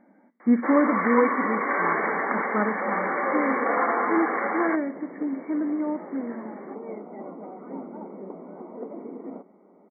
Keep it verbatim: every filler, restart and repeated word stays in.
Before the boy could reply, a butterfly flew and fluttered between him and the old man.